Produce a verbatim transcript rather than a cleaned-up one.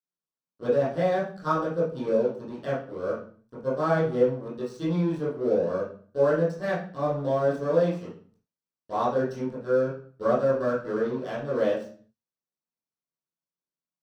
For the head comic appeal to the Emperor to provide him with the sinews of war for an attack on Mars' relations, Father Jupiter, Brother Mercury, and the rest.